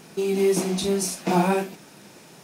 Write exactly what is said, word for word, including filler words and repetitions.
It isn't just art.